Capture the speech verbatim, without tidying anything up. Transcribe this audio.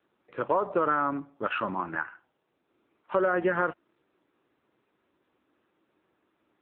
اعتقاد دارم و شما نه. حالا اگه حرف